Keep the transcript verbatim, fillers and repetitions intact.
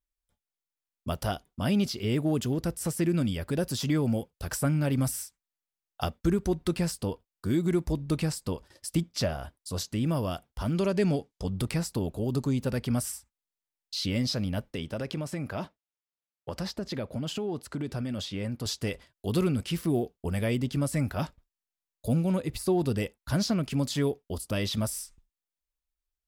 また、毎日英語を上達させるのに役立つ資料もたくさんあります。Apple Podcast、Google Podcast、Stitcher、そして今はパンドラでもポッドキャストを購読いただけます。支援者になっていただけませんか？私たちがこのショーを作るための支援としてごドルの寄付をお願いできませんか？今後のエピソードで感謝の気持ちをお伝えします。